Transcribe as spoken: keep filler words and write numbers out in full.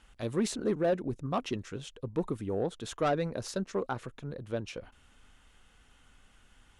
I have recently read with much interest a book of yours describing a Central African adventure.